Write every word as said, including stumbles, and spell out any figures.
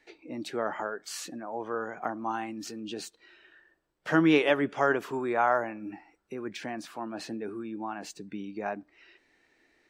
into our hearts and over our minds and just permeate every part of who we are, and it would transform us into who you want us to be, God.